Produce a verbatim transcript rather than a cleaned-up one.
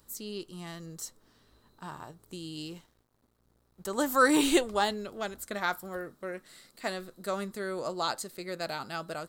and uh, the delivery when when it's going to happen. We're we're kind of going through a lot to figure that out now, but I'll